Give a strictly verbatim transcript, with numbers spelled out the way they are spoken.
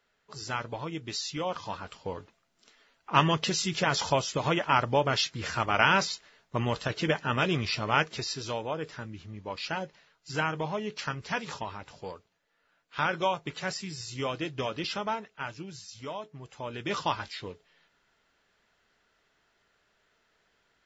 ضربه‌های بسیار خواهد خورد. اما کسی که از خواسته‌های اربابش بیخبر است و مرتکب عملی می‌شود که سزاوار تنبیه میباشد، ضربه‌های کمتری خواهد خورد. هرگاه به کسی زیاده داده شود، از او زیاد مطالبه خواهد شد.